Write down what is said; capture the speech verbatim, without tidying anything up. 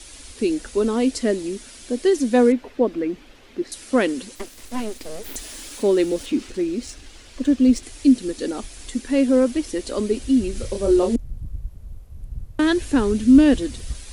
think when I tell you that this very Quadling, this friend, call him what you please, but at least intimate enough to pay her a visit on the eve of a long man found murdered